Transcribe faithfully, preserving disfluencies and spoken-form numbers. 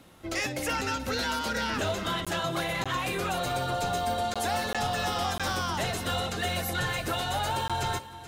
It's an uploader. No matter where I roam, it's an uploader. There's no place like home.